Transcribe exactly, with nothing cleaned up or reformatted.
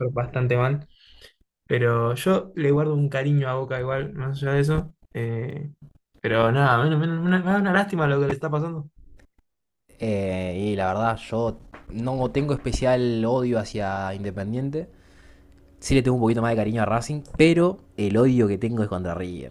pero bastante mal. Pero yo le guardo un cariño a Boca igual, más allá de eso. Eh, pero nada, me, me- me- me da una lástima lo que le está pasando. Eh, y la verdad, yo no tengo especial odio hacia Independiente. Sí le tengo un poquito más de cariño a Racing, pero el odio que tengo es contra River.